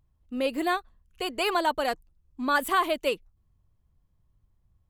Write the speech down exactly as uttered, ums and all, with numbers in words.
मेघना, ते दे मला परत. माझं आहे ते!